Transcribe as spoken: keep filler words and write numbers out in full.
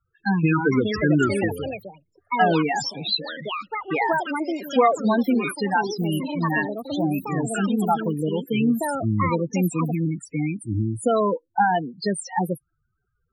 天是个春日部分。Oh yeah, for sure. Yeah. Well, one thing that stood out to me in that point was thinking about the little things, the little things in human experience. Mm-hmm. So, um, just as a